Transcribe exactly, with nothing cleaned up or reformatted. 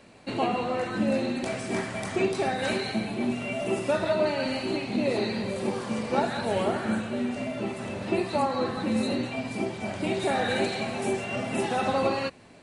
Forward to two turning, double away into two, left four, two forward two, two turning, double away.